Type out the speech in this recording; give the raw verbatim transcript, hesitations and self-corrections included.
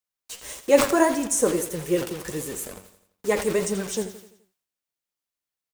Jak poradzić sobie z tym wielkim kryzysem? Jakie będziemy prze...